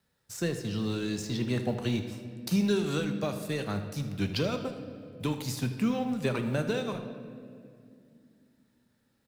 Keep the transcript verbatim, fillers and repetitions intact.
C'est, si je- si j'ai bien compris, qui ne veulent pas faire un type de job, donc ils se tournent vers une main-d'œuvre.